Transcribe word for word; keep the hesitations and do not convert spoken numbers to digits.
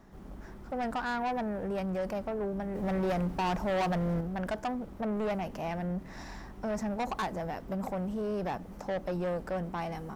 คือมันก็อ้างว่ามันเรียนเยอะแกก็รู้มันมันเรียนปอโทมันมันก็ต้องมันเรียนไหนแกมันเออฉันก็อาจจะแบบเป็นคนที่แบบโทรไปเยอะเกินไปแหละมั้ง